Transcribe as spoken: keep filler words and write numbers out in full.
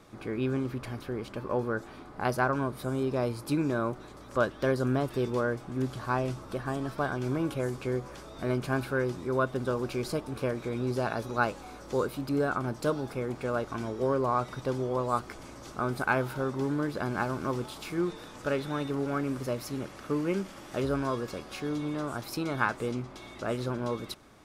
even if you transfer your stuff over. As I don't know if some of you guys do know, but there's a method where you high, get high enough light on your main character and then transfer your weapons over to your second character and use that as light. Well, if you do that on a double character, like on a warlock, double warlock, um, so I've heard rumors, and I don't know if it's true, but I just want to give a warning because I've seen it proven. I just don't know if it's like true, you know. I've seen it happen, but I just don't know if it's